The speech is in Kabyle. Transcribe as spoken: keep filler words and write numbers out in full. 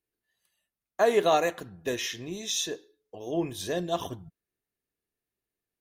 Ayɣer iqeddacen-is ɣunzan axeddim.